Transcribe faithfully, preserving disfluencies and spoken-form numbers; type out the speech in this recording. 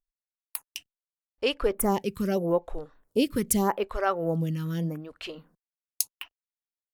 Equator ĩkoragwo kũ? Equator ĩkoragwo mwena wa Nanyuki.